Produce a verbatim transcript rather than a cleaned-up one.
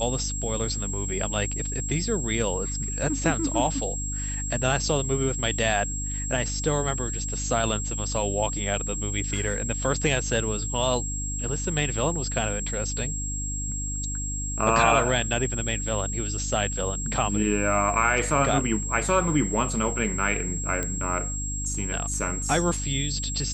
all the spoilers in the movie. I'm like, if, if these are real, it's that sounds awful. And then I saw the movie with my dad, and I still remember just the silence of us all walking out of the movie theater. And the first thing I said was, well, at least the main villain was kind of interesting. But uh, Kylo Ren, not even the main villain, he was a side villain, comedy. Yeah, I saw that God. movie. I saw that movie once on opening night, and I have not seen it no. since. I refused to